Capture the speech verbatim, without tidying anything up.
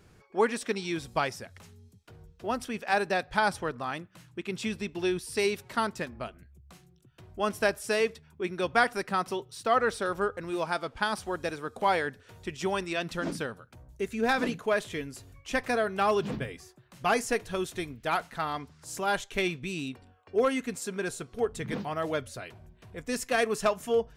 we're just going to use bisect. Once we've added that password line, we can choose the blue Save Content button. Once that's saved, we can go back to the console, start our server, and we will have a password that is required to join the Unturned server. If you have any questions, check out our knowledge base, bisect hosting dot com slash K B, or you can submit a support ticket on our website. If this guide was helpful,